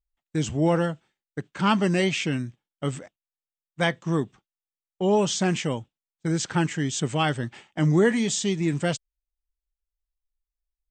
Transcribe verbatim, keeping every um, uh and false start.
there's water. The combination of that group, all essential to this country surviving. And where do you see the investment?